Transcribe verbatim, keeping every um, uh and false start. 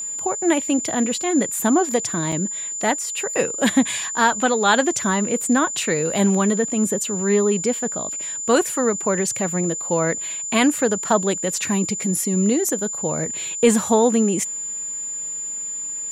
important, I think, to understand that some of the time that's true, uh, but a lot of the time it's not true. And one of the things that's really difficult, both for reporters covering the court and for the public that's trying to consume news of the court, is holding these